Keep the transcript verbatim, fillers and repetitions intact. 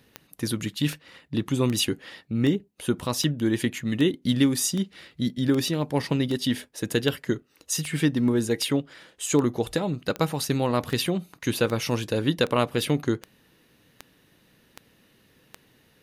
tes objectifs les plus ambitieux. Mais ce principe de l'effet cumulé, il est aussi, il, il est aussi un penchant négatif. C'est-à-dire que si tu fais des mauvaises actions sur le court terme, t'as pas forcément l'impression que ça va changer ta vie, t'as pas l'impression que